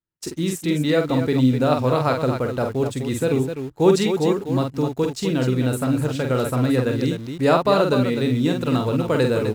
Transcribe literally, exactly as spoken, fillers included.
East India ಕಂಪನಿಯಿಂದ ಹೊರಹಾಕಲ್ಪಟ್ಟ ಪೋರ್ಚುಗೀಸರು ಕೋಜಿಕೋಡ್ ಮತ್ತು ಕೊಚ್ಚಿ ನಡುವಿನ ಸಂಘರ್ಷಗಳ ಸಮಯದಲ್ಲಿ ವ್ಯಾಪಾರದ ಮೇಲೆ ನಿಯಂತ್ರಣವನ್ನು ಪಡೆದರು.